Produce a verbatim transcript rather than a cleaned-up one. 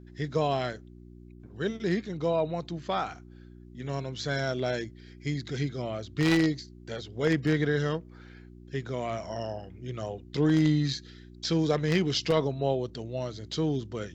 he guard really he can guard one through five. You know what I'm saying? Like he's he guards bigs that's way bigger than him. He guard um you know threes, twos. I mean he would struggle more with the ones and twos, but